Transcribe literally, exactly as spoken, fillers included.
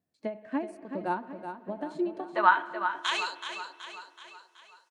して返すことが私にとっては愛